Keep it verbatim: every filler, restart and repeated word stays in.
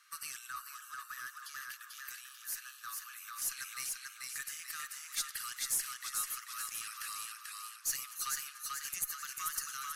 रज़ियल्लाहु अन्हु बयान किया कि नबी सल्लल्लाहु अलैहि वसल्लम ने गधे का गोश्त खाने से मना फरमा दिया था। सही बुखारी हदीस नंबर पाँच हजार